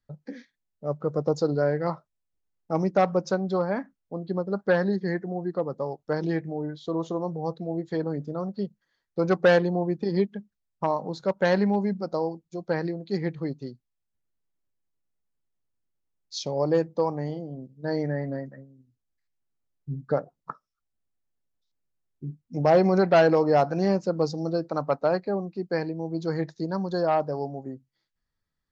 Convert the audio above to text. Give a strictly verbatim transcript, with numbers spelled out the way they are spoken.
आपका पता चल जाएगा। अमिताभ बच्चन जो है, उनकी मतलब पहली हिट मूवी का बताओ। पहली हिट मूवी, शुरू शुरू में बहुत मूवी फेल हुई थी ना उनकी, तो जो पहली मूवी थी हिट, हाँ उसका पहली मूवी बताओ जो पहली उनकी हिट हुई थी। शोले तो नहीं, नहीं नहीं नहीं नहीं। ग- भाई मुझे डायलॉग याद नहीं है ऐसे, बस मुझे इतना पता है कि उनकी पहली मूवी जो हिट थी ना, मुझे याद है वो मूवी।